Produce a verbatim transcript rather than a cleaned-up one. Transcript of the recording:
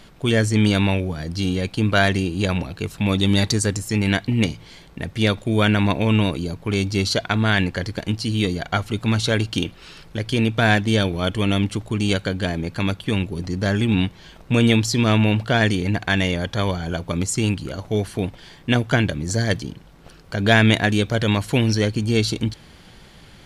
kuyazimia mauaji ya kimbali ya mwaka elfu moja mia tisa tisini na nne na pia kuwa na maono ya kurejesha amani katika nchi hiyo ya Afrika Mashariki. Lakini baadhi ya watu wanamchukulia Kagame kama kiongozi dhalimu mwenye msimamo mkali na anayewatawala kwa misingi ya hofu na ukandamizaji. Kagame aliyepata mafunzo ya kijeshi